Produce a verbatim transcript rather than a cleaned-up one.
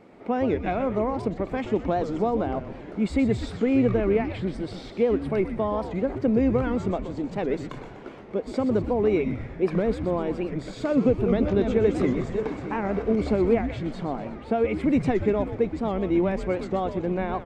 Playing it. However, there are some professional players as well now. You see the speed of their reactions, the skill, it's very fast. You don't have to move around so much as in tennis, but some of the volleying is mesmerising and so good for mental agility and also reaction time. So it's really taken off big time in the U S where it started and now